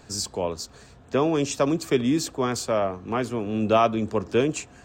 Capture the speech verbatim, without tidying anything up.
escolas. Então, a gente está muito feliz com essa, mais um dado importante,